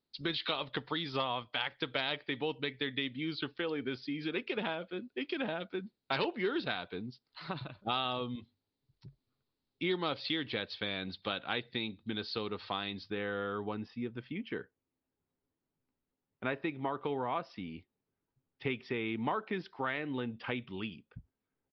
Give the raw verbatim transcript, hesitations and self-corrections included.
Michkov, Kaprizov, back-to-back. They both make their debuts for Philly this season. It can happen. It can happen. I hope yours happens. um, earmuffs here, Jets fans, but I think Minnesota finds their one C of the future. And I think Marco Rossi takes a Marcus Granlund-type leap